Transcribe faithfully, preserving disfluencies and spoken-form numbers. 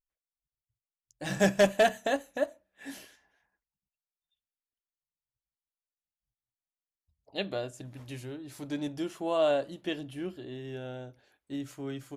Eh ben, c'est le but du jeu. Il faut donner deux choix hyper durs et, euh, et il faut, il faut